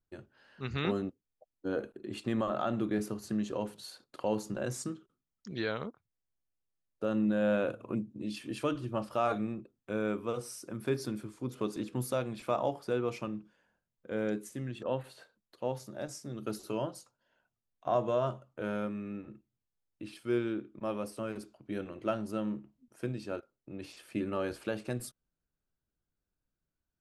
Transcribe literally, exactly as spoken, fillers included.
Ja. Mhm. Und äh, ich nehme mal an, du gehst auch ziemlich oft draußen essen. Ja. Dann, äh, und ich, ich wollte dich mal fragen, äh, was empfiehlst du denn für Foodspots? Ich muss sagen, ich war auch selber schon äh, ziemlich oft draußen essen in Restaurants, aber ähm, ich will mal was Neues probieren und langsam finde ich halt nicht viel Neues. Vielleicht kennst